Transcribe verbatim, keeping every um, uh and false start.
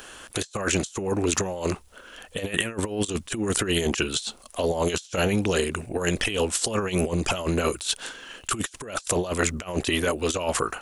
The sergeant's sword was drawn, and at intervals of two or three inches along its shining blade were entailed fluttering one-pound notes to express the lavish bounty that was offered.